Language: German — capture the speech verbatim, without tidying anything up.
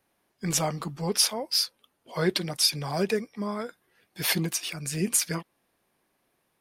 In seinem Geburtshaus, heute Nationaldenkmal, befindet sich ein sehenswerter